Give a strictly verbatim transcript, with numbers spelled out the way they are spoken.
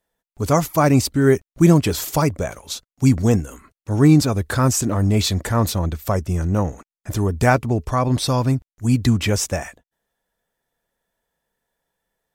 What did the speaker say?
With our fighting spirit, we don't just fight battles, we win them. Marines are the constant our nation counts on to fight the unknown. And through adaptable problem solving, we do just that.